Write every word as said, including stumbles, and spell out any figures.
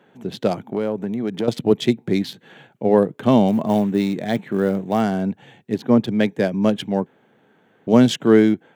the stock? Well, the new adjustable cheek piece or comb on the Acura line is going to make that much more. One screw